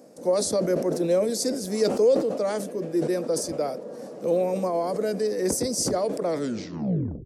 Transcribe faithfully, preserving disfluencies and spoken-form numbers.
Costa Alberto União, isso desvia todo o tráfego de dentro da cidade. Então é uma obra de, essencial para a região.